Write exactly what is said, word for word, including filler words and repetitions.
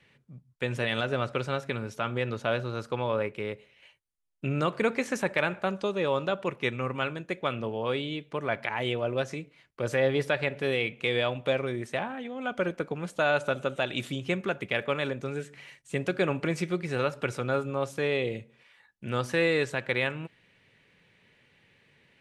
pensarían las demás personas que nos están viendo, ¿sabes? O sea, es como de que no creo que se sacaran tanto de onda porque normalmente cuando voy por la calle o algo así, pues he visto a gente de que ve a un perro y dice, ay, hola perrito, ¿cómo estás? Tal, tal, tal, y fingen platicar con él. Entonces, siento que en un principio quizás las personas no se, no se sacarían